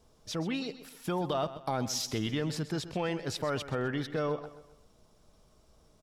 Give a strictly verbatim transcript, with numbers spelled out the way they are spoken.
So are we filled up on stadiums at this point as far as priorities go?